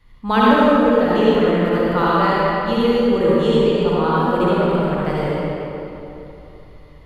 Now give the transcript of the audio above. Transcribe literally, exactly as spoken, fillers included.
மண்டபத்திற்கு தண்ணீர் வழங்குவதற்காக இது ஒரு நீர்த்தேக்கமாக வடிவமைக்கப்பட்டது.